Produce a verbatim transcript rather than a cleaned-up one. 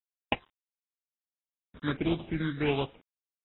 смотреть фильм довод.